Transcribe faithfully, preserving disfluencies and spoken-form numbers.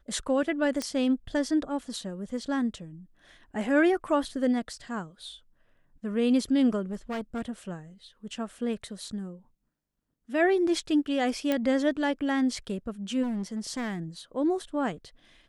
escorted by the same pleasant officer with his lantern, I hurry across to the next house. The rain is mingled with white butterflies, which are flakes of snow. Very indistinctly I see a desert-like landscape of dunes and sands, almost white,